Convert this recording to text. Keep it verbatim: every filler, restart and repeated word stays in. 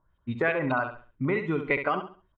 ਟੀਚਾ ਦੇ ਨਾਲ ਮਿਲ ਜੁਲ ਕੇ ਕੰਮ